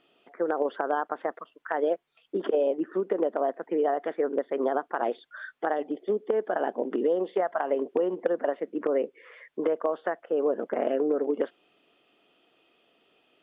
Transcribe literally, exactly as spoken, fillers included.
que una gozada pasear por sus calles y que disfruten de todas estas actividades que han sido diseñadas para eso, para el disfrute, para la convivencia, para el encuentro y para ese tipo de, de cosas que, bueno, que es un orgullo.